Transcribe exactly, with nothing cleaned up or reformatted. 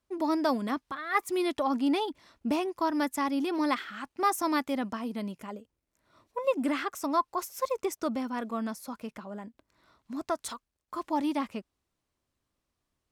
बन्द हुन पाँच मिनेटअघि नै ब्याङ्क कर्मचारीले मलाई हातमा समातेर बाहिर निकाले। उनले ग्राहकसँग कसरी त्यस्तो व्यवहार गर्न सकेका होलान्? म त छक्क परिराखेँ।